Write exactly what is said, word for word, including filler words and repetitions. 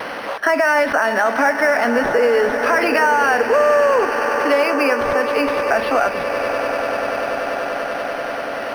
Hi guys, I'm Elle Parker and this is Party God! Woo! Today we have such a special episode.